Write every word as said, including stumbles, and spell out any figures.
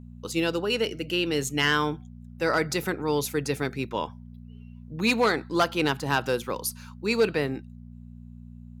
You know, the way that the game is now, there are different rules for different people. We weren't lucky enough to have those rules. We would have been